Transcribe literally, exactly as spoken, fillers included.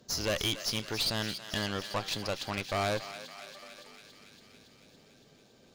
This is at eighteen percent, and then reflections at twenty-five.